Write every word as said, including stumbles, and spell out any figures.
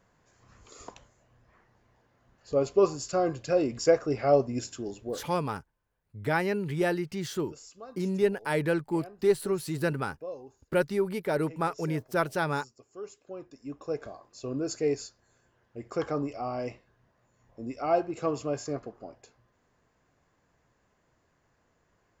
So I suppose it's time to tell you exactly how these tools work. छ मा गायन reality सो Indian आइडलको तेस्रो सिजनमा प्रतियोगीका रूपमा उनी चर्चामा the first point that you click on. So in this case, I click on the eye and the eye becomes my sample point.